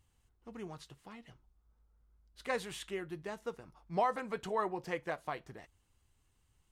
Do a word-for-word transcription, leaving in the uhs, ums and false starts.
Nobody wants to fight him. These guys are scared to death of him. Marvin Vettori will take that fight today.